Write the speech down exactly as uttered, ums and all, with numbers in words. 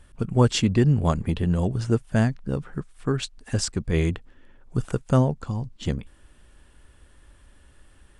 But what she didn't want me to know was the fact of her first escapade with the fellow called Jimmy.